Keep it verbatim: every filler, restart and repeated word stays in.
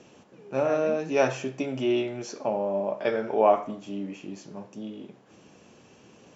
uh ya shooting games or M_M_O_R_P_G which is multi